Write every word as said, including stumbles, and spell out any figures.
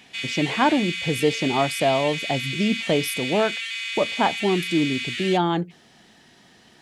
How do we position ourselves as the place to work? What platforms do we need to be on?